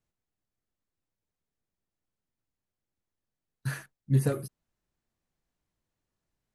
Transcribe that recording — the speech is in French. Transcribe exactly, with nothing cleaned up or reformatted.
Mais ça,